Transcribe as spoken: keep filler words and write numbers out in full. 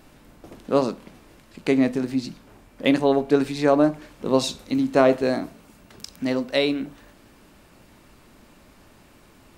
Dat was het. Ik keek naar televisie. Het enige wat we op televisie hadden, dat was in die tijd uh, Nederland één.